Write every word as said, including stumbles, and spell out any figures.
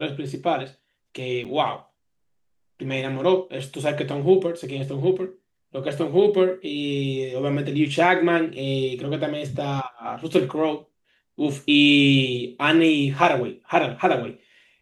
los principales, que wow, me enamoró. Es, tú sabes que Tom Hooper, sé quién es Tom Hooper, lo que es Tom Hooper y obviamente Hugh Jackman, y creo que también está Russell Crowe, uf, y Annie Hathaway, Hathaway.